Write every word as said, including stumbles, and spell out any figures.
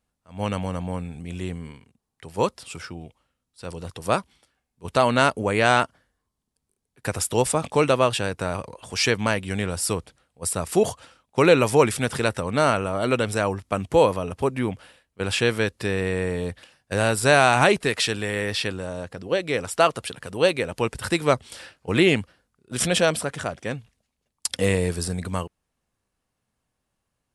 המון המון המון מילים טובות, אני חושב שהוא עושה עבודה טובה. באותה עונה הוא היה קטסטרופה, כל דבר שאתה חושב מה הגיוני לעשות, הוא עשה הפוך, כולל לבוא לפני תחילת העונה, אני לא יודע אם זה היה אולפן פה, אבל הפודיום, ולשבת, זה ההייטק של, של הכדורגל, הסטארט-אפ של הכדורגל, הפועל פתח תקווה, עולים, לפני שהיה משחק אחד, כן? וזה נגמר.